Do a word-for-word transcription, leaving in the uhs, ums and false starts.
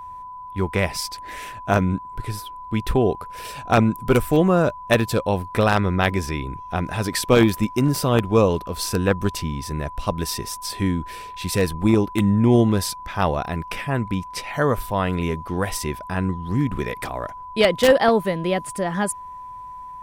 your guest, um, because we talk. Um, but a former editor of Glamour magazine um, has exposed the inside world of celebrities and their publicists who, she says, wield enormous power and can be terrifyingly aggressive and rude with it, Cara. Yeah, Joe Elvin, the editor, has